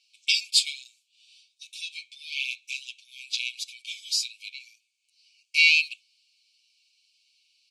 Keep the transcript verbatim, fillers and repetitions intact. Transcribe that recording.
into the Kobe Bryant and LeBron James comparison video. And